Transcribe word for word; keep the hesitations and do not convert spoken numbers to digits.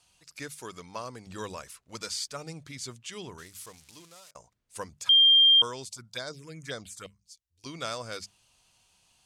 Gift for the mom in your life with a stunning piece of jewelry from Blue Nile. From tiny pearls to dazzling gemstones, Blue Nile has